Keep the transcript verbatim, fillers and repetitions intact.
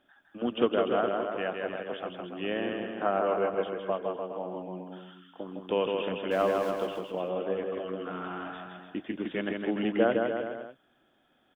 mucho que hablar, porque hace las cosas muy bien, cada orden de sus pagos con, con todos sus empleados, con todos sus jugadores, con las instituciones públicas.